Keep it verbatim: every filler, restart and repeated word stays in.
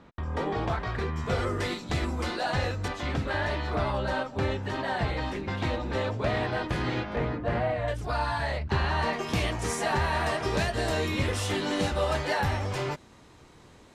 Oh, I could bury you alive, but you might crawl out with a knife and kill me when I'm sleeping. That's why I can't decide whether you should live or die.